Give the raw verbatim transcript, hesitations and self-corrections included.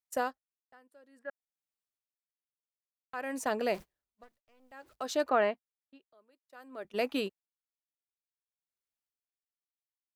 तांचो रिजल्ट कारण सांगलें बट एंडाक अशें कळ्ळें की अमीत शान म्हटलें की